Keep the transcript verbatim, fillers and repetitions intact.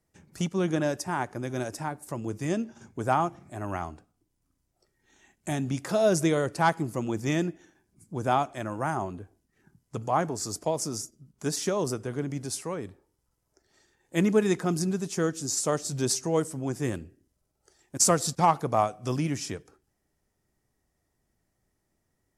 People are going to attack, and they're going to attack from within, without, and around. And because they are attacking from within, without, and around, the Bible says, Paul says, this shows that they're going to be destroyed. Anybody that comes into the church and starts to destroy from within and starts to talk about the leadership,